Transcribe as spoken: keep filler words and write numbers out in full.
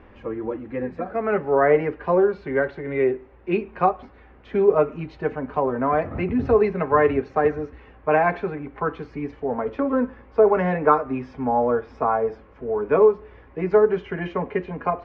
show you what you get inside. They come in a variety of colors, so you're actually going to get eight cups, two of each different color. Now, I, they do sell these in a variety of sizes, but I actually purchased these for my children, so I went ahead and got the smaller size for those. These are just traditional kitchen cups.